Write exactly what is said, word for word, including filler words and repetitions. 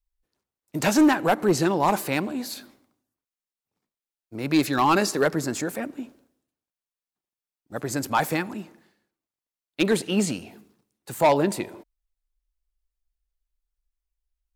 And doesn't that represent a lot of families? Maybe if you're honest, it represents your family. It represents my family. Anger's easy to fall into.